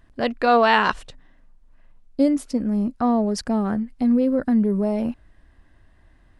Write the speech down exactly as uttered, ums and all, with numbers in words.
Let go aft." Instantly all was gone, and we were under way.